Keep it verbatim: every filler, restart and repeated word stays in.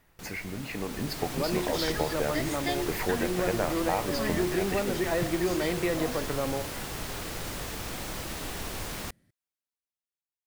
zwischen München und Innsbruck muss noch ausgebaut werden, bevor der Brenner-Flaristunnel fertig ist.